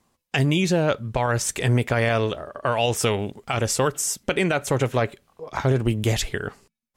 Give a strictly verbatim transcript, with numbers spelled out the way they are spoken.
Anita, Borisk and Mikhail are also out of sorts, but in that sort of like, how did we get here?